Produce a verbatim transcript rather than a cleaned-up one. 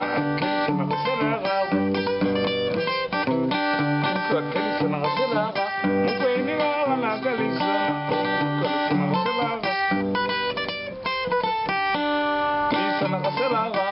Sana kasalaga